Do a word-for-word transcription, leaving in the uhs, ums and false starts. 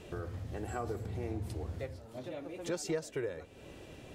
and how they're paying for it. Just yesterday,